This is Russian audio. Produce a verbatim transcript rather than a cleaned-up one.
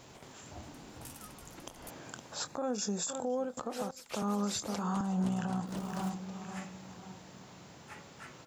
скажи сколько осталось таймера